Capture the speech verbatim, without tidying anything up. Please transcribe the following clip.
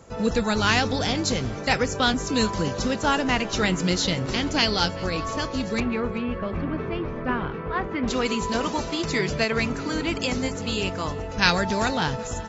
With a reliable engine that responds smoothly to its automatic transmission, anti-lock brakes help you bring your vehicle to a safe stop. Plus, enjoy these notable features that are included in this vehicle: power door locks,